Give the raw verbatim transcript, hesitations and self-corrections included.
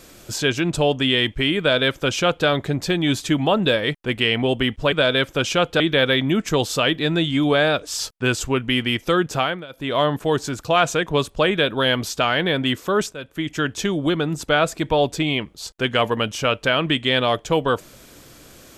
Cision told the A P that if the shutdown continues to Monday, the game will be played that if the shutdown at a neutral site in the U S. This would be the third time that the Armed Forces Classic was played at Ramstein and the first that featured two women's basketball teams. The government shutdown began October